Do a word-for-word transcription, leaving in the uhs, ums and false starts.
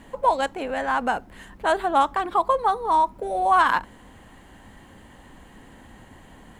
ปกติเวลาแบบเราทะเลาะกันเขาก็มาง้อกูอะ